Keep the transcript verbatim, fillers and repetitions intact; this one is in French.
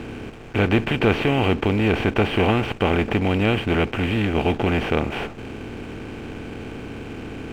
La députation répondit à cette assurance par les témoignages de la plus vive reconnaissance.